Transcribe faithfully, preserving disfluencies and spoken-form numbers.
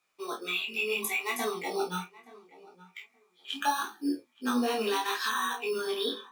หมดไหมไม่แน่ใจน่าจะเหมือนกันหมดเนาะก็น้องแบมอีกแล้วนะคะเป็นมูลนิธิ